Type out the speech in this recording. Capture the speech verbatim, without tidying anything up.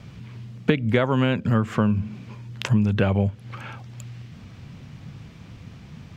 big government or from from the devil.